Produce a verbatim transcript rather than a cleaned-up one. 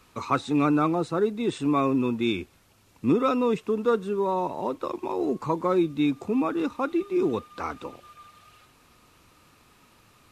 橋が流されてしまうので、村の人たちは頭を抱えて困り果てておったと。